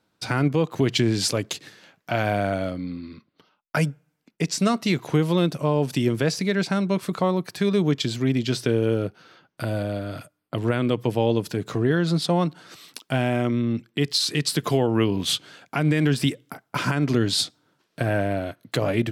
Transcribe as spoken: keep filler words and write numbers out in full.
Handbook, which is like, um, I. It's not the equivalent of the Investigator's Handbook for Call of Cthulhu, which is really just a uh, a roundup of all of the careers and so on. Um, it's it's the core rules, and then there's the Handler's uh, Guide,